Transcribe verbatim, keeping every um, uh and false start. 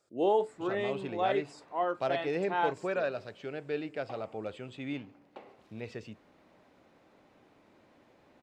Wolf armados ilegales para que dejen por fuera de las acciones bélicas a la población civil. Necesitamos